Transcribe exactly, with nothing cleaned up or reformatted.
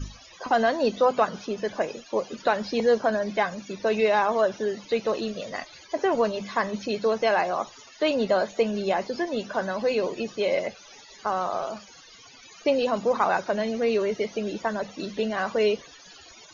可能你做短期是可以，我短期是可能讲几个月啊，或者是最多一年啊。但是如果你长期做下来哦，对你的心理啊，就是你可能会有一些呃心理很不好啊，可能你会有一些心理上的疾病啊，会